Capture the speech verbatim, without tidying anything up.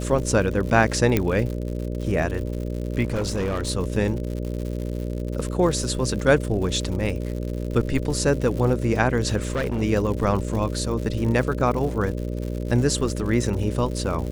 front side of their backs anyway," he added, "because they are so thin." Of course, this was a dreadful wish to make, but people said that one of the adders had frightened the yellow-brown frog so that he never got over it, and this was the reason he felt so.